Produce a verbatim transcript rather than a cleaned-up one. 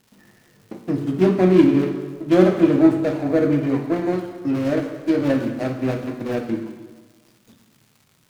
En su tiempo libre, George le gusta jugar videojuegos, leer y realizar teatro creativo.